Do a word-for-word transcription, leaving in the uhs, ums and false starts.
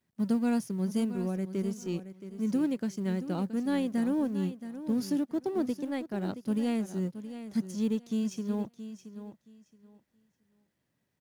窓ガラスも全部割れてるし、ね、どうにかしないと危ないだろうに、どうすることもできないから、とりあえず立ち入り禁止の